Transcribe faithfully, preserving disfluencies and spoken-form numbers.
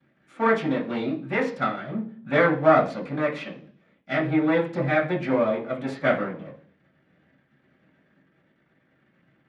Fortunately, this time, there was a connection, and he lived to have the joy of discovering it.